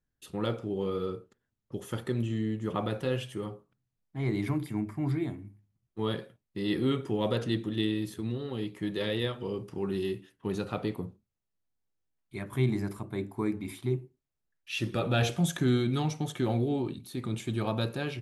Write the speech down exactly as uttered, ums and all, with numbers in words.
Ils seront là pour, euh, pour faire comme du, du rabattage, tu vois. Ah, il y a des gens qui vont plonger, hein. Ouais. Et eux pour abattre les, les saumons et que derrière euh, pour les, pour les attraper, quoi. Et après, ils les attrapent avec quoi? Avec des filets? Je sais pas. Bah, je pense que, non, je pense que, en gros, tu sais, quand tu fais du rabattage,